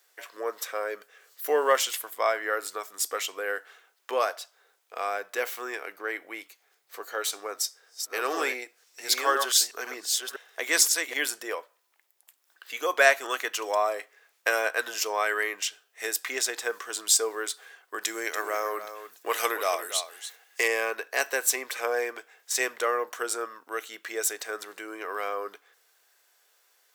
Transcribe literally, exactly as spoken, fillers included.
one time. Four rushes for five yards, nothing special there. But uh, definitely a great week for Carson Wentz. And only his cards are, I mean, I guess here's the deal. If you go back and look at July, uh, end of July range, his P S A ten Prism Silvers were doing around one hundred dollars. And at that same time, Sam Darnold Prism rookie P S A tens were doing around